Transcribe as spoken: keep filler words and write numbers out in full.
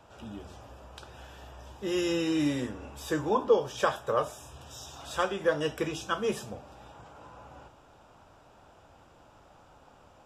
Yes. Y segundo Shastras, Shaligram es Krishna mismo.